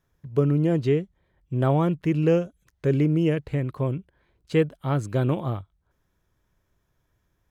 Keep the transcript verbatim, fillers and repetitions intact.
ᱵᱟᱹᱱᱩᱧᱟ ᱡᱮ ᱱᱟᱣᱟᱱ ᱛᱤᱨᱞᱟᱹ ᱛᱟᱹᱞᱤᱢᱤᱭᱟᱹ ᱴᱷᱮᱱ ᱠᱷᱚᱱ ᱪᱮᱫ ᱟᱸᱥ ᱜᱟᱱᱚᱜᱼᱟ ᱾